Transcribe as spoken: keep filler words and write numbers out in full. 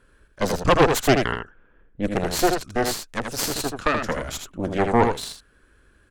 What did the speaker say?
As a public speaker, you can assist this emphasis of contrast with your voice.